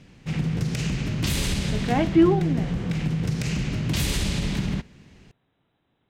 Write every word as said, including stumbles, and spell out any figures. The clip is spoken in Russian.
Какая ты умная.